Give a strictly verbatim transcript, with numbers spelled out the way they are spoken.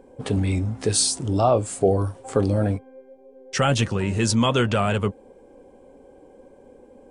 in me this love for, for learning. Tragically, his mother died of a